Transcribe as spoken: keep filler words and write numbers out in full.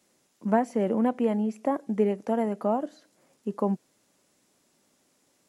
Va ser una pianista, directora de cors i compositora.